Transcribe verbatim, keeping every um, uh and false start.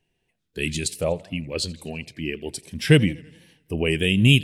They just felt he wasn't going to be able to contribute the way they needed.